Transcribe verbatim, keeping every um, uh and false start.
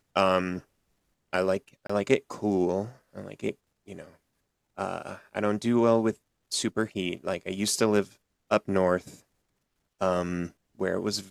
Um, I like I like it cool. I like it, you know. Uh, I don't do well with super heat. Like I used to live up north, um, where it was